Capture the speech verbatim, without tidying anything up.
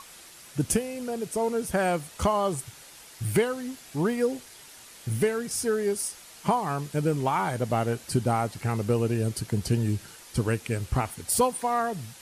The team and its owners have caused very real, very serious harm and then lied about it to dodge accountability and to continue to rake in profits. So far,